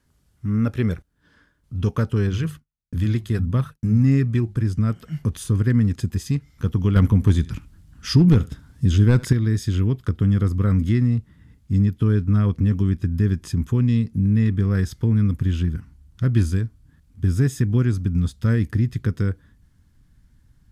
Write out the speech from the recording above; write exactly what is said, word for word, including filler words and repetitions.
Например, докато е жив, великият Бах не е бил признат от съвременниците си като голям композитор. Шуберт изживя целия си живот като неразбран гений и нито една от неговите девет симфонии не е била изпълнена при живе. А Бизе? Бизе се бори с бедността и критиката.